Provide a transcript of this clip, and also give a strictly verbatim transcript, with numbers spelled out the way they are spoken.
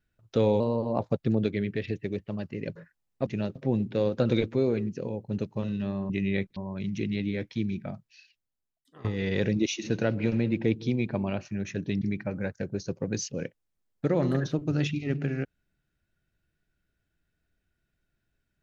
fatto- ha fatto in modo che mi piacesse questa materia. Ho continuato appunto, tanto che poi ho iniziato ho conto con eh, ingegneria, ingegneria chimica. Ah, E ero indeciso tra biomedica e chimica, ma alla fine ho scelto in chimica grazie a questo professore. Però non ok. so cosa scegliere per